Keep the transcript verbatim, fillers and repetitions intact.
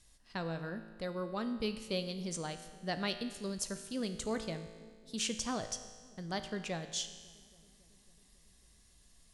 However, there were one big thing in his life that might influence her feeling toward him. He should tell it, and let her judge.